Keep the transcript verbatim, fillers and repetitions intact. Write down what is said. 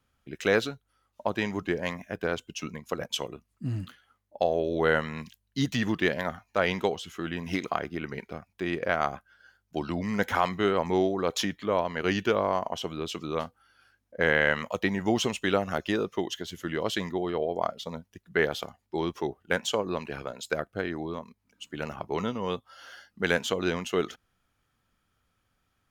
klasse, og det er en vurdering af deres betydning for landsholdet. Mm. Og øhm, i de vurderinger, der indgår selvfølgelig en hel række elementer. Det er volumen af kampe og mål og titler og meritter og så videre, så videre. Øhm, og det niveau, som spilleren har ageret på, skal selvfølgelig også indgå i overvejelserne. Det kan være sig både på landsholdet, om det har været en stærk periode, om spillerne har vundet noget med landsholdet eventuelt.